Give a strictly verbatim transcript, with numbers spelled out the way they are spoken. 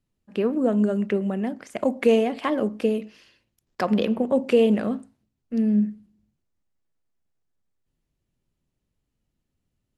kiểu gần gần trường mình nó sẽ ok á, khá là ok, cộng điểm cũng ok nữa. Ừ.